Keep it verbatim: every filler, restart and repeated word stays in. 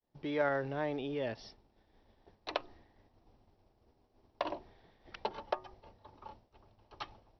B R nine E S.